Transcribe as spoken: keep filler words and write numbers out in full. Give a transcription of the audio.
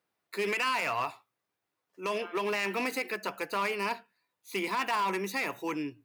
คืนไม่ได้เหรอโรงโรงแรมก็ไม่ใช่กระจอกกระจ้อยนะสี่ห้าดาวเลยไม่ใช่เหรอคุณ